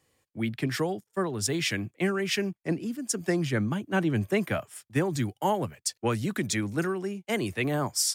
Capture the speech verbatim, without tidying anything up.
Weed control, fertilization, aeration, and even some things you might not even think of. They'll do all of it, while you can do literally anything else.